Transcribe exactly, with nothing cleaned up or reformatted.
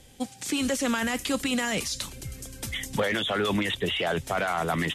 fin de semana, ¿qué opina de esto? Bueno, un saludo muy especial para la mesa